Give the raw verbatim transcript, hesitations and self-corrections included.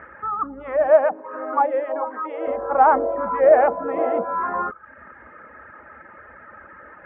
Мне, моей любви, храм чудесный,